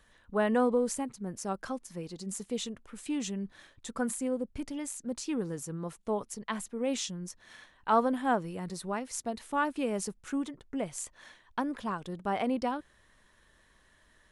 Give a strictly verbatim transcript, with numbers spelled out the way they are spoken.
where noble sentiments are cultivated in sufficient profusion to conceal the pitiless materialism of thoughts and aspirations, Alvan Hervey and his wife spent five years of prudent bliss, unclouded by any doubt